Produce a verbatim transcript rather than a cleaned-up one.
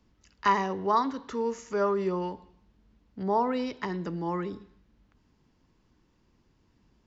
I want to feel you more and more.